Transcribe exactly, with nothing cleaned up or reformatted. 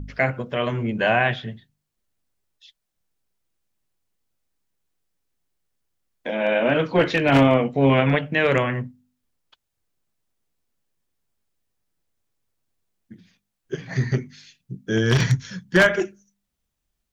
Ficar controlando umidade. É, eu não curti não, pô, é muito neurônio. É, pior que